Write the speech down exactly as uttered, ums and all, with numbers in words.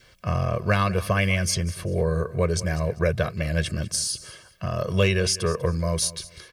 uh, round of financing for what is now Red Dot Management's uh, latest or, or most